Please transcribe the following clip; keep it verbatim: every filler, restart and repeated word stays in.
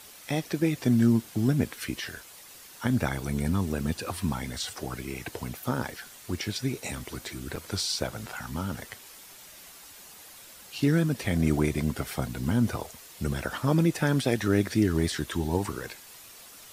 Activate the new limit feature. I'm dialing in a limit of minus forty-eight point five, which is the amplitude of the seventh harmonic. Here I'm attenuating the fundamental, no matter how many times I drag the eraser tool over it.